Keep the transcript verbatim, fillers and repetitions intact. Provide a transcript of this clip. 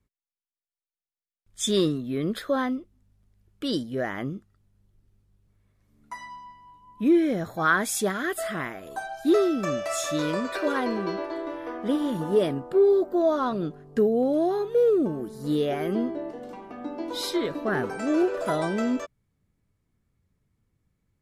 锦云川，毕沅。月华霞彩映晴川，潋滟波光夺目颜。仕宦乌篷